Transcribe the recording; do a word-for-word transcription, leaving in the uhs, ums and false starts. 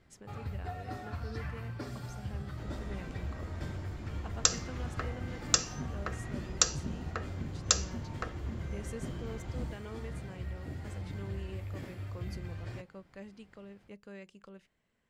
jsme to dělali, naplnit je obsahem úplně jakýmkoliv. A pak je to vlastně jenom na těch sledujících nebo čtenářích, jestli si tu danou věc najdou a začnou ji jakoby konzumovat, jako každýkoliv, jako jakýkoliv